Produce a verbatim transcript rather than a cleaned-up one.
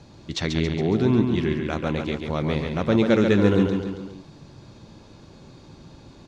자기의 모든 일을 라반에게 고하매 라반이 가로되 너는